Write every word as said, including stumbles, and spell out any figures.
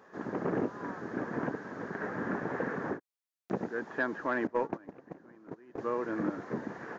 Good ten twenty boat length between the lead boat and the